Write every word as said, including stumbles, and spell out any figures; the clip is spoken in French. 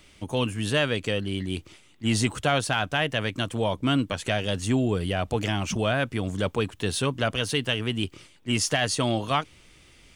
On conduisait avec euh, les, les, les écouteurs sur la tête avec notre Walkman parce qu'à la radio, il euh, n'y avait pas grand choix, puis on voulait pas écouter ça. Puis après ça, il est arrivé des, les stations rock.